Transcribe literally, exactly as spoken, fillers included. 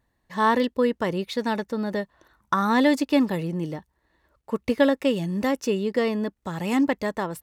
ബീഹാറിൽ പോയി പരീക്ഷ നടത്തുന്നത് ആലോചിക്കാൻ കഴിയുന്നില്ല; കുട്ടികളൊക്കെ എന്താ ചെയ്യുക എന്ന് പറയാൻ പറ്റാത്ത അവസ്ഥ.